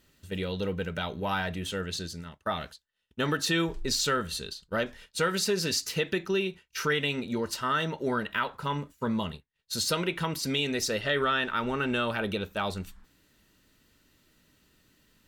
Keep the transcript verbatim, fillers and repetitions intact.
video a little bit about why I do services and not products. Number two is services, right? Services is typically trading your time or an outcome for money. So somebody comes to me and they say, hey, Ryan, I want to know how to get a thousand